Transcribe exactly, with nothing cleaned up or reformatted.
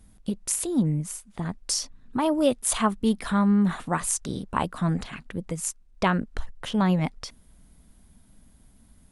It seems that my wits have become rusty by contact with this damp climate.